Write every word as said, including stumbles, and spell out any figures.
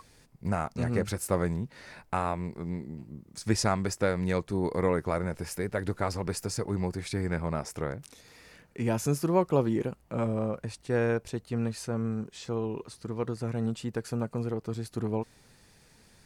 na nějaké mm-hmm. představení a vy sám byste měl tu roli klarinetisty, tak dokázal byste se ujmout ještě jiného nástroje? Já jsem studoval klavír. Uh, ještě předtím, než jsem šel studovat do zahraničí, tak jsem na konzervatoři studoval